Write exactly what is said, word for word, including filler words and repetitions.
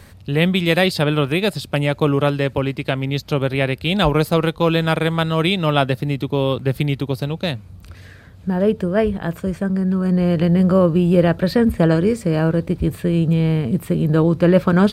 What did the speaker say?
Lehen bilera Isabel Rodríguez, Espainiako lurralde politika ministro berriarekin, aurrez aurreko lehen harreman hori nola definituko, definituko zenuke? Badaitu bai, atzo izan genuen lehenengo bilera presentzial hori, ze aurretik hitz egin dugu telefonoz,